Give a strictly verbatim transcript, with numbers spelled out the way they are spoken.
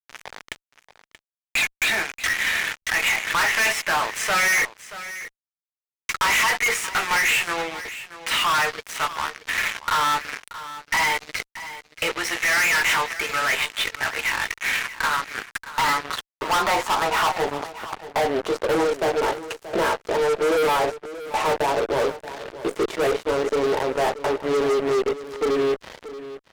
Okay, my first spell. So, so I had this emotional tie with someone, um, and it was a very unhealthy relationship that we had. Um, and one day something happened, and it just all of a sudden I snapped, and I realised how bad it was, the situation I was in, and that I really needed to